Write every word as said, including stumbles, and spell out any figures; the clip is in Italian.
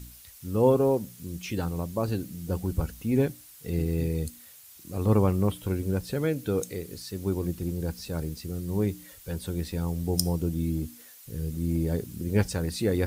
loro ci danno la base da cui partire, e a loro va il nostro ringraziamento, e se voi volete ringraziare insieme a noi penso che sia un buon modo di, eh, di ringraziare sia gli